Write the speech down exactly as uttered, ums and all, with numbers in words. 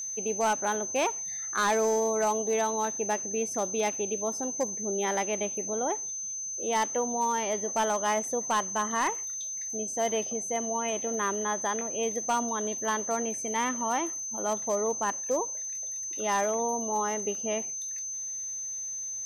দিব আপোনালোকে আৰু ৰং বিৰঙৰ কিবা কিবি ছবি আঁকি দিবচোন খুব ধুনীয়া লাগে দেখিবলৈ ইয়াতো মই এজোপা লগাইছো পাতবাহাৰ নিশ্চয় দেখিছে মই এটো নাম নাজানো এইজোপা মনি প্লান্টৰ নিচিনাই হয় অলপ সৰু পাতটো ইয়াৰো মই বিশেষ